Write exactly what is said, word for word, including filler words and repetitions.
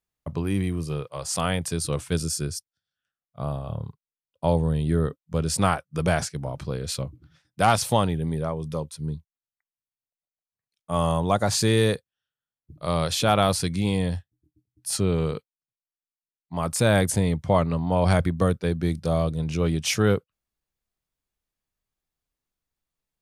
I believe he was a, a scientist or a physicist um, over in Europe, but it's not the basketball player. So that's funny to me. That was dope to me. Um, like I said, uh, shout outs again to my tag team partner, Mo. Happy birthday, big dog. Enjoy your trip.